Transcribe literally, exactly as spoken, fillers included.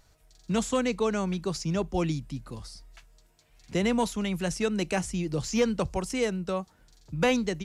no son económicos, sino políticos. Tenemos una inflación de casi doscientos por ciento, veinte